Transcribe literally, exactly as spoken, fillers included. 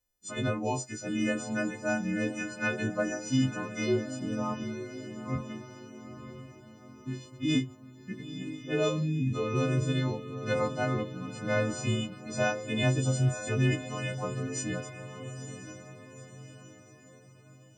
En el bosque salía una lejana y belleza del payasito que decía: y era un dolor en serio derrotarlo, pero al final sí, o sea, tenías esa sensación de victoria cuando decías: